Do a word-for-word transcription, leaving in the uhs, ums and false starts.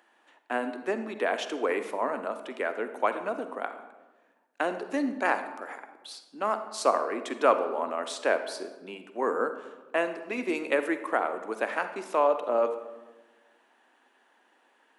And then we dashed away far enough to gather quite another crowd. And then back, perhaps, not sorry to double on our steps if need were, and leaving every crowd with a happy thought of,